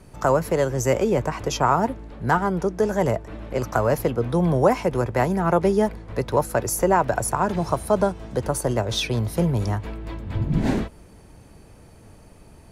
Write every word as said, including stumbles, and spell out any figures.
قوافل الغذائية تحت شعار معاً ضد الغلاء. القوافل بتضم واحد وأربعين عربية بتوفر السلع بأسعار مخفضة بتصل ل عشرين بالمئة.